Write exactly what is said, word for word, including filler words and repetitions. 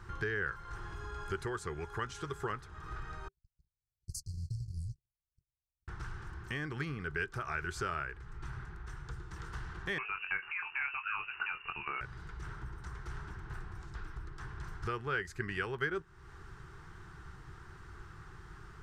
There. The torso will crunch to the front and lean a bit to either side. And the legs can be elevated